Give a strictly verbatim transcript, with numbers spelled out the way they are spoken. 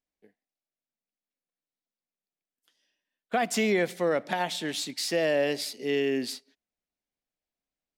Criteria for a pastor's success is